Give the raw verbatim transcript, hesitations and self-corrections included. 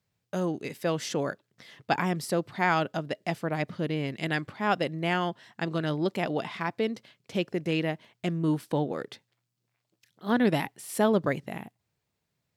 oh, it fell short. But I am so proud of the effort I put in. And I'm proud that now I'm going to look at what happened, take the data, and move forward. Honor that, celebrate that.